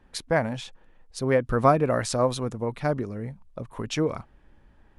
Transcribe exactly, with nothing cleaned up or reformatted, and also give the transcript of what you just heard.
Spanish, so we had provided ourselves with a vocabulary of Quechua.